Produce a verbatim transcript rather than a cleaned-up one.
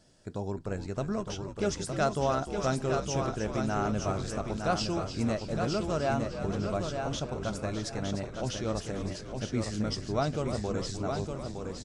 και το WordPress για τα blogs και ουσιαστικά το Anchor σου επιτρέπει να ανεβάζεις τα podcast σου. Είναι εντελώς δωρεάν, μπορείς να ανεβάζεις όσα podcast θέλεις και να είναι όση ώρα θέλεις. Επίσης μέσω του Anchor θα μπορέσεις να